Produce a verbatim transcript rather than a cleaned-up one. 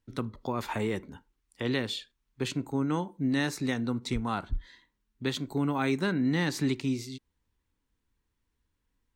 نطبقوها في حياتنا. علاش؟ باش نكونوا الناس اللي عندهم ثمار، باش نكونوا ايضا الناس اللي كي